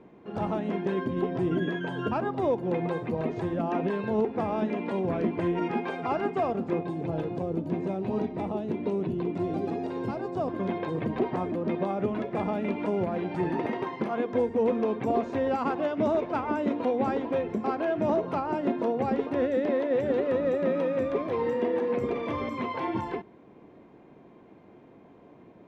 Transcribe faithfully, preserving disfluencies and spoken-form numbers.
কাই দেখিবে আর বগল বসে আরে মোকাই খোয়াইবে আর জ্বর যদি হয় ঘর বিজাল মোর কাই করিবে আর যতন করি আদর বারণ কাই খোয়াইবে আরে বগল বসে আরে মোকাই খোয়াইবে আরে মোকাই খোয়াইবে।